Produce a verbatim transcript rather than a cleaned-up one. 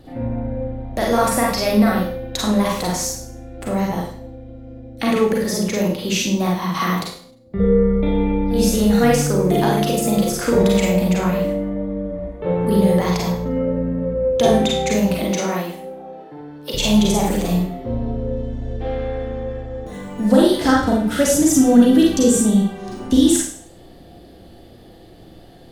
But last Saturday night, Tom left us, forever. And all because of a drink he should never have had. You see, in high school, the other kids think it's cool to drink and drive. We know better. Don't drink and drive. It changes everything. Wake up on Christmas morning with Disney. These